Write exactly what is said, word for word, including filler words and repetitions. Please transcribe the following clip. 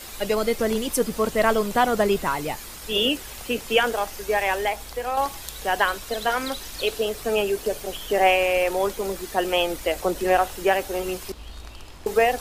Abbiamo detto all'inizio ti porterà lontano dall'Italia. Sì, sì, sì, andrò a studiare all'estero, cioè ad Amsterdam, e penso mi aiuti a crescere molto musicalmente. Continuerò a studiare con il mio youtuber,